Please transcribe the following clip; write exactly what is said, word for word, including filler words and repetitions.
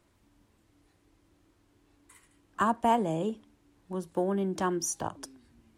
Abele was born in Darmstadt.